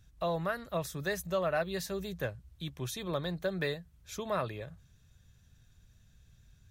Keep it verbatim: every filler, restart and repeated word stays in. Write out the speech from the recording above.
a Oman al sud-est de l'Aràbia Saudita i possiblement també Somàlia.